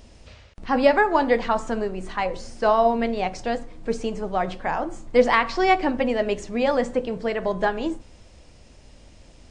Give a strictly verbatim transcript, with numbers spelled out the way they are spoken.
Have you ever wondered how some movies hire so many extras for scenes with large crowds? There's actually a company that makes realistic inflatable dummies